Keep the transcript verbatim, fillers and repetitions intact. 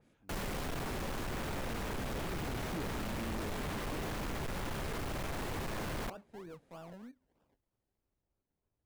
Talk to your phone.